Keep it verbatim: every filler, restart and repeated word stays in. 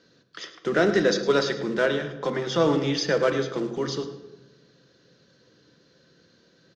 Durante la escuela secundaria comenzó a unirse a varios concursos